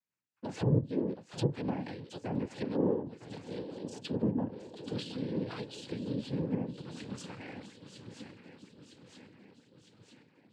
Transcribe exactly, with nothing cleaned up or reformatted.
そういうちょっと前から言ってたんですけど、ちょっと今年に入ってにじゅうねんとかしましたね。